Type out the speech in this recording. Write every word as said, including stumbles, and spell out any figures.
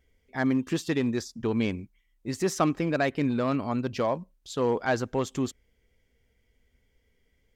I'm interested in this domain. Is this something that I can learn on the job? So as opposed to